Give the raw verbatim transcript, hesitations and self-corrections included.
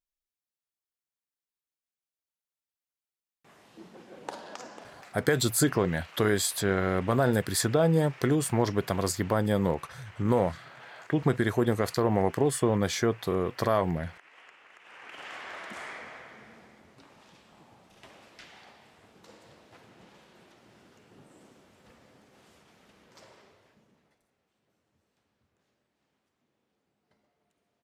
Опять же, циклами. То есть э, банальное приседание плюс, может быть, там разгибание ног. Но тут мы переходим ко второму вопросу насчет э, травмы.